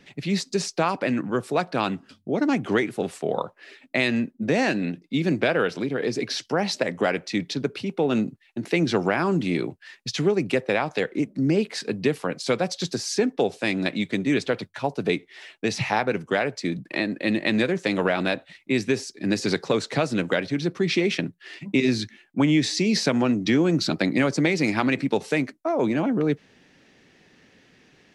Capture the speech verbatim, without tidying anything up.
If you just stop and reflect on what am I grateful for? And then even better as a leader is express that gratitude to the people and, and things around you, is to really get that out there. It makes a difference. So that's just a simple thing that you can do to start to cultivate this habit of gratitude. And, and, and the other thing around that is this, and this is a close cousin of gratitude, is appreciation. Is when you see someone doing something, you know, it's amazing how many people think, oh, you know, I really